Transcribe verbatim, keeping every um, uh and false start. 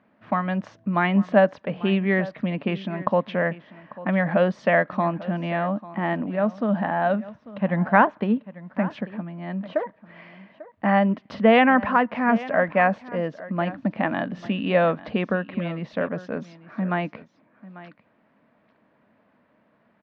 performance, mindsets, behaviors, communication, and culture. I'm your host, Sarah Colantonio, and we also have Kedron Crosby. Thanks for coming in. Sure. And today on our podcast, our guest is Mike McKenna, the C E O of Tabor Community Services. Hi, Mike. Hi, Mike.